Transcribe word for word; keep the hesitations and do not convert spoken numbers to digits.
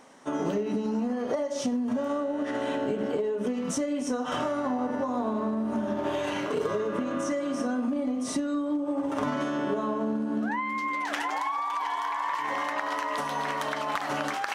Waiting to let you know that every day's a hard one. Every day's a minute too long.